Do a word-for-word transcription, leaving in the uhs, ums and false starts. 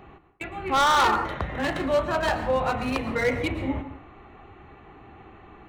हाँ मैंने सुबह था वो अभी बर्ड की